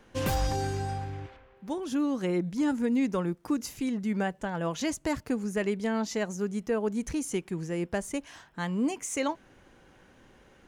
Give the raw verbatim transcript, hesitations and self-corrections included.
Bonjour et bienvenue dans le coup de fil du matin. Alors j'espère que vous allez bien, chers auditeurs, auditrices, et que vous avez passé un excellent